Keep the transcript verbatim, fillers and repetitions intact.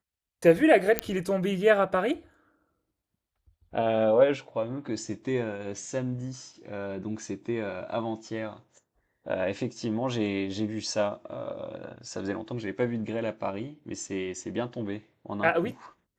T'as vu la grêle qu'il est tombée hier à Paris? Euh, ouais, je crois même que c'était euh, samedi, euh, donc c'était euh, avant-hier. Euh, effectivement, j'ai j'ai vu ça. Euh, ça faisait longtemps que j'avais pas vu de grêle à Paris, mais c'est c'est bien tombé en un Ah oui, coup.